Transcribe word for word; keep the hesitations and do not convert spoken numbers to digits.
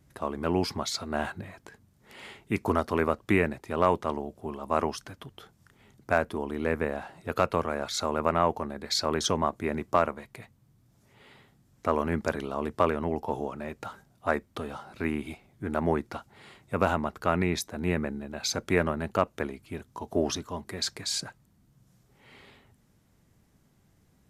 jotka olimme Lusmassa nähneet. Ikkunat olivat pienet ja lautaluukuilla varustetut. Pääty oli leveä ja katorajassa olevan aukon edessä oli soma pieni parveke. Talon ympärillä oli paljon ulkohuoneita, aittoja, riihi ynnä muita, ja vähän matkaa niistä niemennenässä pienoinen kappelikirkko kuusikon keskessä.